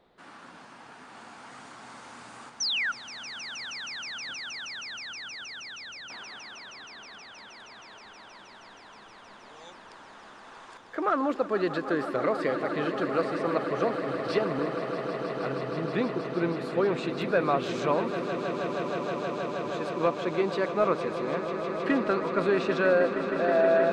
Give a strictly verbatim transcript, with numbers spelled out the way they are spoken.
Come on, można powiedzieć, że to jest Rosja. Takie rzeczy w Rosji są na porządku dziennym, ale w budynku, w którym swoją siedzibę ma rząd, to jest chyba przegięcie jak na Rosję, co nie? Film ten okazuje się, że e